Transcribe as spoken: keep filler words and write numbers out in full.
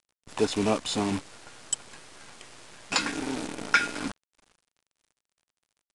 this one up some.